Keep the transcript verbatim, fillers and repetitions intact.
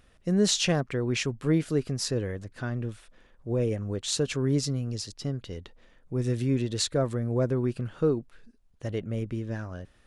In this chapter, we shall briefly consider the kind of way in which such reasoning is attempted, with a view to discovering whether we can hope that it may be valid.